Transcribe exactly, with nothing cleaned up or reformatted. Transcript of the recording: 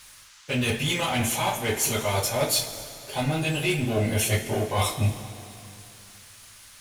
Wenn der Beamer ein Farbwechselrad hat, kann man den Regenbogeneffekt beobachten.